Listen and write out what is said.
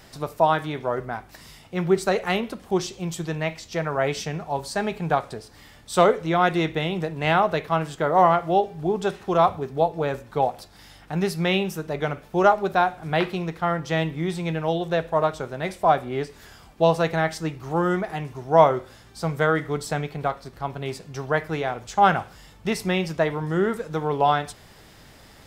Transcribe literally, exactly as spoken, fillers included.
of a five-year roadmap in which they aim to push into the next generation of semiconductors. So the idea being that now they kind of just go, all right, well, we'll just put up with what we've got. And this means that they're going to put up with that, making the current gen, using it in all of their products over the next five years, whilst they can actually groom and grow some very good semiconductor companies directly out of China. This means that they remove the reliance